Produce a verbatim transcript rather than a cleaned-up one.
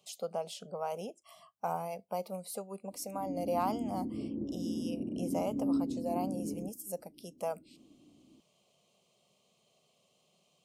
что дальше говорить, поэтому все будет максимально реально, и из-за этого хочу заранее извиниться за какие-то